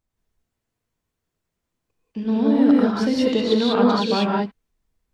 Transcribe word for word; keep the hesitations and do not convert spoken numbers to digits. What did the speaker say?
No, I'm so traditional. I just write